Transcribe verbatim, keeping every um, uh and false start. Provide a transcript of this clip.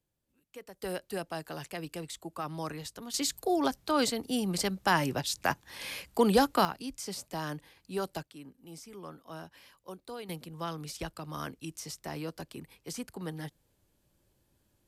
Ketä työ, työpaikalla kävi, kävikö kukaan morjastama? Siis kuulla toisen ihmisen päivästä. Kun jakaa itsestään jotakin, niin silloin ö, on toinenkin valmis jakamaan itsestään jotakin. Ja sitten kun mennään